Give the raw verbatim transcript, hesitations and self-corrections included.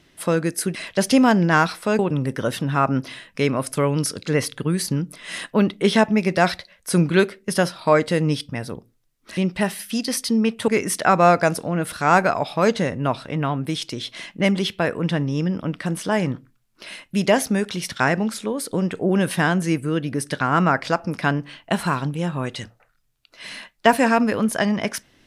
Folge zu das Thema Nachfolge gegriffen haben. Game of Thrones lässt grüßen. Und ich habe mir gedacht, zum Glück ist das heute nicht mehr so. Den perfidesten Methode ist aber ganz ohne Frage auch heute noch enorm wichtig, nämlich bei Unternehmen und Kanzleien. Wie das möglichst reibungslos und ohne fernsehwürdiges Drama klappen kann, erfahren wir heute. Dafür haben wir uns einen Experten